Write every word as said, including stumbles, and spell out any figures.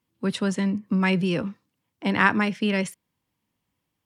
which was in my view. And at my feet, I